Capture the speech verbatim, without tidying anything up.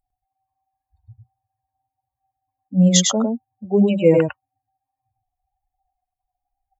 Мишка Гунивер.